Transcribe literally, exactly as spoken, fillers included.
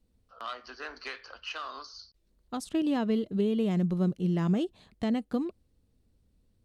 I didn't get a chance. ஆஸ்திரேலியாவில் வேலை அனுபவம் இல்லாமை தனக்கும்